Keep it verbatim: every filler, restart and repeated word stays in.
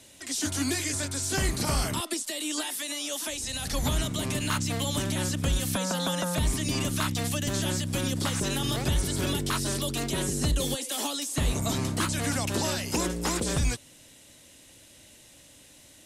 I can shoot two niggas at the same time. I'll be steady laughing in your face, and I can run up like a Nazi, blowing gas up in your face. I'm running faster, need a vacuum for the trash up in your place. And I'm a bastard, spend my cash and smoking gases, it'll waste. I hardly say, uh, bitch, I do not play.